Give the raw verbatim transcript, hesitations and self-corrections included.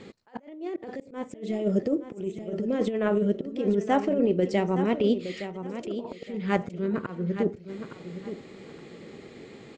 આ દરમિયાન અકસ્માત સર્જાયો હતો। પોલીસે વધુમાં જણાવ્યું હતું કે મુસાફરોને બચાવવા માટે બચાવવા માટે ઓપરેશન હાથ ધરવામાં આવ્યું હતું।